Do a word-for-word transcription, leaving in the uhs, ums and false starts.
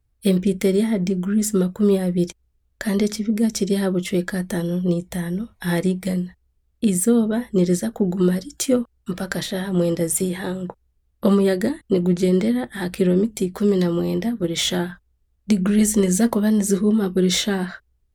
Empaita eri aha digurizi makumi abiri kandi ekibiga kiri aha bucweka ataano n'itaano ahari igana. Izooba niriza kuguma rityo mpaka shaaha mwenda z'eihangwe. Omuyaga nigugyendera aha kiromita ikumi na mwenda buri shaaha. Digurizi niziza kuba nizihuuma buri shaaha.